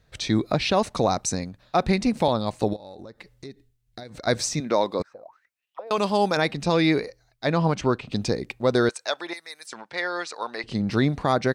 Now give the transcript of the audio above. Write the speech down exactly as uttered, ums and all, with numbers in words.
to a shelf collapsing, a painting falling off the wall. Like it, I've I've seen it all go through. I own a home, and I can tell you, I know how much work it can take, whether it's everyday maintenance and repairs or making dream projects